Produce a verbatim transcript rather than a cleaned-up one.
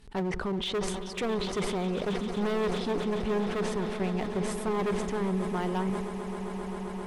I was conscious, strange to say, of no acutely painful suffering at this saddest time of my life.